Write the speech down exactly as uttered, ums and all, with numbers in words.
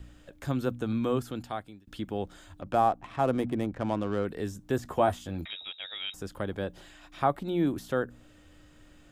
that comes up the most when talking to people about how to make an income on the road is this question. This quite a bit. How can you start